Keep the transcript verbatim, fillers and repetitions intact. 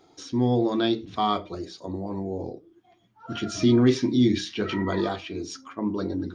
A small ornate fireplace on one wall, which had seen recent use judging by the ashes crumbling in the